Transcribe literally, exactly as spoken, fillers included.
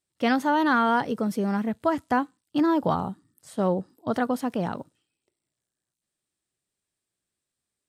que no sabe nada y consigue una respuesta inadecuada. So, otra cosa que hago.